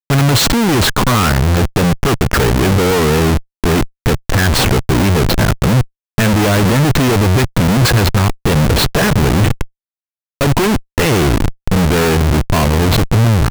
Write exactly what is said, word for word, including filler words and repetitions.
When a mysterious crime has been perpetrated or a great catastrophe has happened, and the identity of the victims has not been established, a great day invariably follows at the moment.